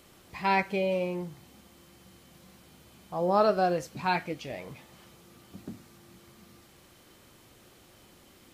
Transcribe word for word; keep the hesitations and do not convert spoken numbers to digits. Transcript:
packing. A lot of that is packaging.